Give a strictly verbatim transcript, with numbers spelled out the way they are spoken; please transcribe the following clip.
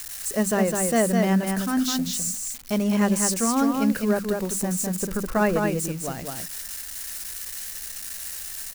as I have said, a man of conscience, and he had a strong, incorruptible sense of the proprieties of life.